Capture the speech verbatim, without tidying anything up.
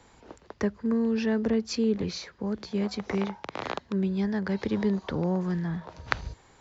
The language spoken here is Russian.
так мы уже обратились вот я теперь у меня нога перебинтована